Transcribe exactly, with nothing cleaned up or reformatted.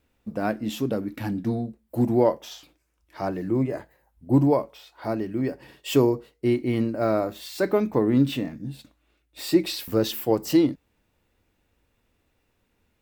That is so that we can do good works. Hallelujah. Good works. Hallelujah. So in uh, Second Corinthians six verse fourteen,